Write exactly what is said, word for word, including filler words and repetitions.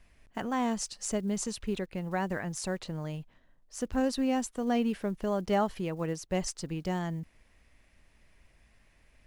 At last, said Missus Peterkin rather uncertainly, "Suppose we ask the lady from Philadelphia what is best to be done."